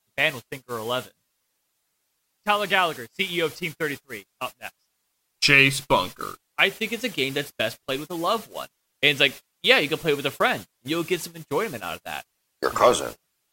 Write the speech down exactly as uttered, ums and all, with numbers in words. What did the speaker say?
Band with Thinker eleven. Tyler Gallagher, C E O of Team thirty-three, up next. Chase Bunker. I think it's a game that's best played with a loved one. And it's like, yeah, you can play with a friend. You'll get some enjoyment out of that. Your cousin.